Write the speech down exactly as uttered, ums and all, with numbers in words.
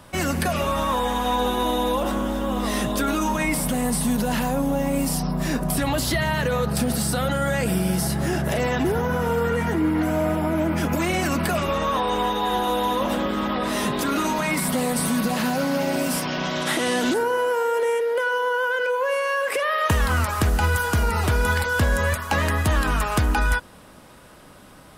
Through the wastelands, through the highways, till my shadow turns to sun rays. And on and on we'll go. Through the wastelands, through the highways, and on.